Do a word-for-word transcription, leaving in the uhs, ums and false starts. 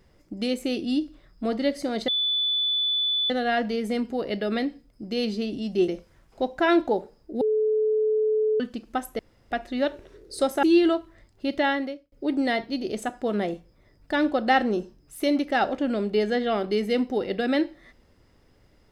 D C I mo direction générale des impôts et domaines D G I D ko kanko politique Pastef patriote sosilo hitande ujunaaje ɗiɗi e sappo nayi kanko darni syndicat autonome des agents des impôts et domaines